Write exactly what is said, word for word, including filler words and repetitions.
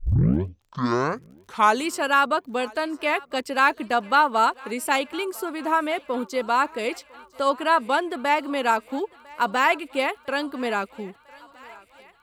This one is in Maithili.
खाली शराबक बर्तनकेँ कचराक डब्बा वा रिसाइक्लिंग सुविधामे पहुँचेबाक अछि तँ ओकरा बन्द बैगमे राखू आ बैगकेँ ट्रंकमे राखू।